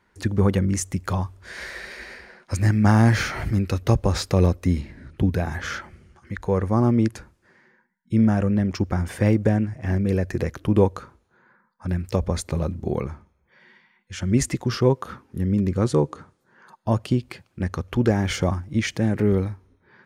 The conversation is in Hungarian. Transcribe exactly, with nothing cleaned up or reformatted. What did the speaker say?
Be, hogy a misztika az nem más, mint a tapasztalati tudás. Amikor valamit immáron nem csupán fejben, elméletileg tudok, hanem tapasztalatból. És a misztikusok ugye mindig azok, akiknek a tudása Istenről,